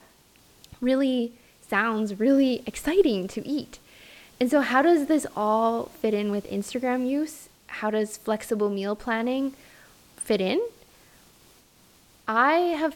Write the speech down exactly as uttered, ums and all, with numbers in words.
really sounds really exciting to eat. And so how does this all fit in with Instagram use? How does flexible meal planning fit in? I have